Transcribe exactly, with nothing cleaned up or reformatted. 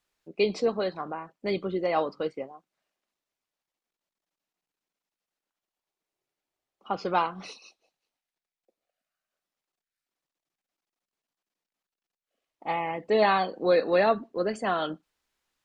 给你吃个火腿肠吧，那你不许再咬我拖鞋了，好吃吧？哎，对啊，我我要我在想，